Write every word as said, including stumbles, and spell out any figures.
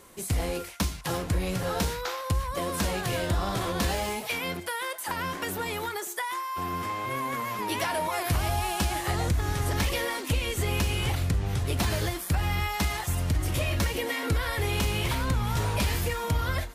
Take a breather, they'll take it all away. If the top is where you wanna stay, you gotta work hard to make it look easy. You gotta live fast to keep making that money. If you want